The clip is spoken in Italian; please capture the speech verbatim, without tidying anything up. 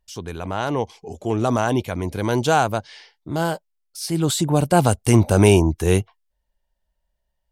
della mano o con la manica mentre mangiava, ma se lo si guardava attentamente